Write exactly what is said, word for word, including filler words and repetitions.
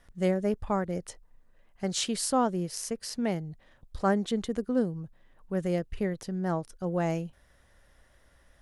There they parted, and she saw these six men plunge into the gloom, where they appeared to melt away.